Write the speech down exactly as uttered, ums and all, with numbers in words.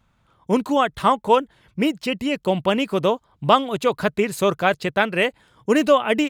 ᱩᱱᱠᱩᱣᱟᱜ ᱴᱷᱟᱶ ᱠᱷᱚᱱ ᱢᱤᱫᱪᱮᱴᱤᱭᱟ ᱠᱳᱢᱯᱟᱱᱤ ᱠᱚᱫᱚ ᱵᱟᱝ ᱚᱪᱚᱜ ᱠᱷᱟᱹᱛᱤᱨ ᱥᱚᱨᱠᱟᱨ ᱪᱮᱛᱟᱱ ᱨᱮ ᱩᱱᱤ ᱫᱚ ᱟᱹᱰᱤ